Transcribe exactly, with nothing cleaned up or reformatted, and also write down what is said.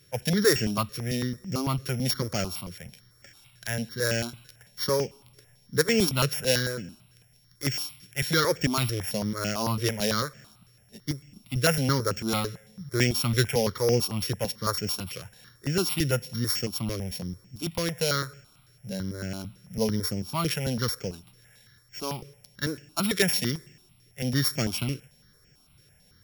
optimization, but we don't want to miscompile something. And uh, so the thing is that uh, if if we are optimizing some uh, O R M V M I R, it, it doesn't know that we are doing some virtual calls on C plus plus, et cetera. It just see that this is loading some D pointer, then uh, loading some function and just call it. So, and as you can see in this function,